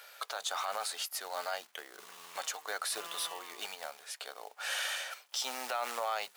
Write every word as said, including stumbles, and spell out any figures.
たちは話す必要がないという、まあ、直訳するとそういう意味なんですけど、禁断の愛